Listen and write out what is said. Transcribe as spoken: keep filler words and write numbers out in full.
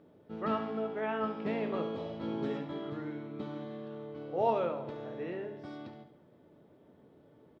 From the ground came a golden crude, oil that is.